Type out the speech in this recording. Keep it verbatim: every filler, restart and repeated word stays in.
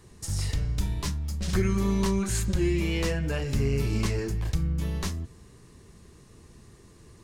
Грустные навеет.